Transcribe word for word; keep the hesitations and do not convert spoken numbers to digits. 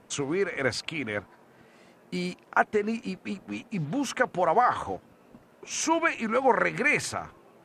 subir el Skinner y, ha tenido, y, y, y busca por abajo, sube y luego regresa